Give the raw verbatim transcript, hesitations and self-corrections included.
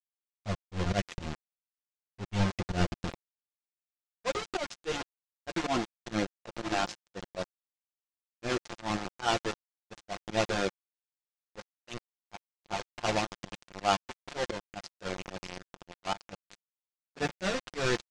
of the election will be in two thousand eight. What do you guys think? Everyone, you know, everyone asks the same question. There's someone who has it, this, that, the other. Think how, how long it's going to last before they'll necessarily know the last. But I'm very curious